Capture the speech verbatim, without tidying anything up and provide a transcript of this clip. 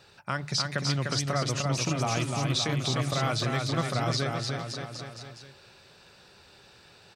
Anche se Anche cammino se per strada o sono sull'iPhone, sento una frase, leggo una frase